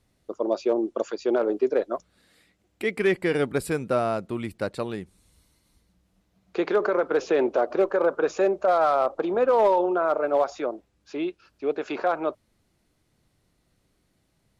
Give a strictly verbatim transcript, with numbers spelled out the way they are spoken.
de formación profesional veintitrés, ¿no? ¿Qué crees que representa tu lista, Charly? ¿Qué creo que representa? Creo que representa primero una renovación, ¿sí? Si vos te fijás, no